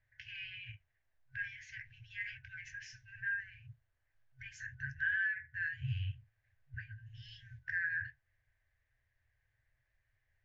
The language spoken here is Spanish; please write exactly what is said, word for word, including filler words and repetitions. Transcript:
que vaya a hacer mi viaje por esa zona de, de Santa Marta, de, bueno, Inca,